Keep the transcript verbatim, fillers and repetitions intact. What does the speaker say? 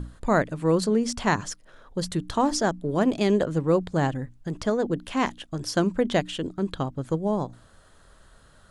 Part of Rosalie's task was to toss up one end of the rope ladder until it would catch on some projection on top of the wall.